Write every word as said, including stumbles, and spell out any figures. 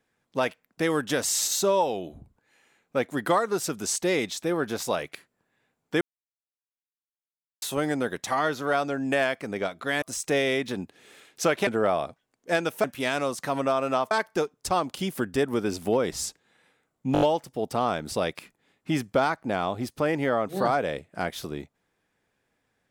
Like, they were just so, like, regardless of the stage, they were just like, they were swinging their guitars around their neck, and they got Grant the stage, and so I can't, and the piano's coming on and off. In fact, that Tom Kiefer did with his voice multiple times. Like, he's back now. He's playing here on yeah. Friday, actually.